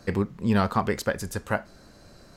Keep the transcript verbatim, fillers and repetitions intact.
able, you know, I can't be expected to prep